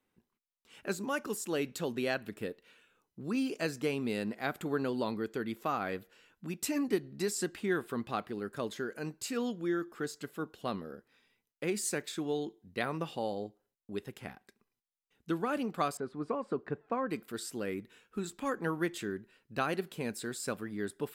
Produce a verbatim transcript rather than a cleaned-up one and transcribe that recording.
As Michael Slade told The Advocate, we as gay men, after we're no longer thirty-five, we tend to disappear from popular culture until we're Christopher Plummer, asexual, down the hall, with a cat. The writing process was also cathartic for Slade, whose partner, Richard, died of cancer several years before.